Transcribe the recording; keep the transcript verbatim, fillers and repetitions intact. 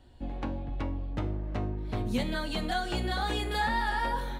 You know, you know, you know, you know